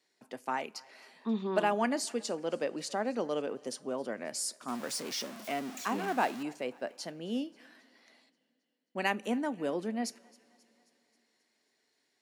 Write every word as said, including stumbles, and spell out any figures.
have to fight. Mm-hmm. But I want to switch a little bit. We started a little bit with this wilderness conversation. And I don't yeah. know about you, Faith, but to me, when I'm in the wilderness,